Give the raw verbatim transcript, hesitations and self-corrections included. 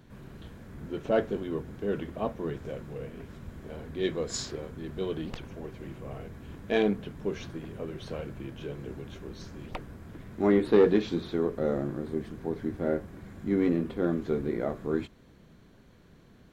The fact that we were prepared to operate that way uh, gave us uh, the ability to four three five and to push the other side of the agenda, which was the... When you say additions to uh, Resolution four three five, you mean in terms of the operation?